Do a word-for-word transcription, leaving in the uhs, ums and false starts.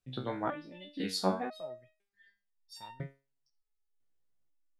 e tudo mais, a gente só resolve, sabe?